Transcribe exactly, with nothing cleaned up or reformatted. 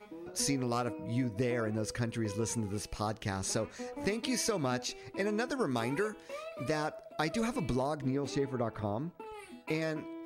seen a lot of you there in those countries listen to this podcast. So thank you so much. And another reminder that I do have a blog, neil schaefer dot com, and